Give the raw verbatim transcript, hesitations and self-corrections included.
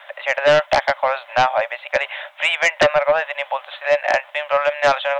সেটা যেন টাকা খরচ না হয়। বেসিক্যালি ফ্রি ইভেন্ট টানার কথা তিনি বলতেছিলেন, অ্যাডমিন প্রবলেম নিয়ে আলোচনা